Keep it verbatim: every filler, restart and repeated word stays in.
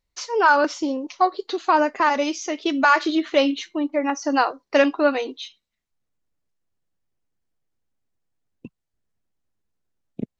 Nacional, assim, qual que tu fala, cara, isso aqui bate de frente com o internacional, tranquilamente.